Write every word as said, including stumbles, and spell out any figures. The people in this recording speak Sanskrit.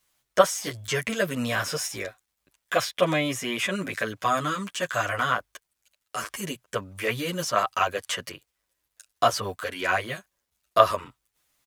तस्य जटिलविन्यासस्य, कस्टमैसेशन् विकल्पानां च कारणात् अतिरिक्तव्ययेन सह आगच्छति। असौकर्याय अहं